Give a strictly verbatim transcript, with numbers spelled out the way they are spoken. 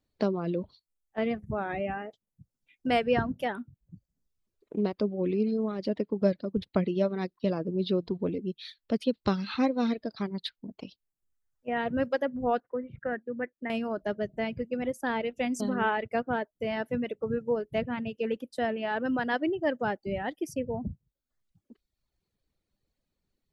तब आलू। अरे वाह यार, मैं भी आऊं क्या? मैं तो बोल ही रही हूँ, आजा, तेरे को घर का कुछ बढ़िया बना के खिला दूंगी जो तू बोलेगी। बस ये बाहर बाहर का खाना छोड़ दे। यार मैं पता बहुत कोशिश करती हूँ बट नहीं होता, पता है, क्योंकि मेरे सारे फ्रेंड्स हाँ। बाहर का खाते हैं, फिर मेरे को भी बोलते हैं खाने के लिए कि चल यार, मैं मना भी नहीं कर पाती हूँ यार किसी को।